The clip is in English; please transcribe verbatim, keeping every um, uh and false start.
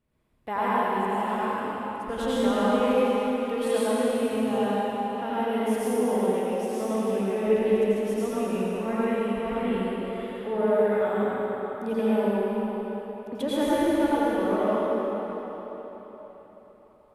bad things, especially nowadays. There's so many things that happen in school, like smoking, like smoking, partying, partying, or, um, you know, just everything about the world.